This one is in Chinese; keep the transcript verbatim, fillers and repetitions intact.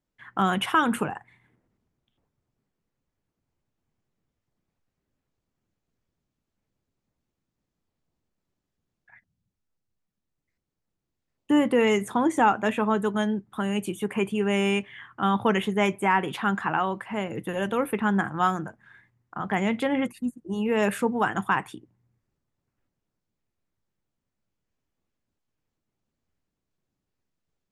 呃，唱出来。对对，从小的时候就跟朋友一起去 K T V，嗯、或者是在家里唱卡拉 OK，我觉得都是非常难忘的。啊、感觉真的是提起音乐说不完的话题。